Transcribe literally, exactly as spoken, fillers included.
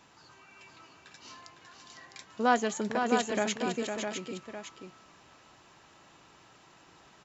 лазерсон как печь пирожки.